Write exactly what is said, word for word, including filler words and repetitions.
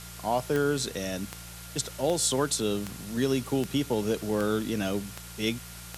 authors and just all sorts of really cool people that were, you know, big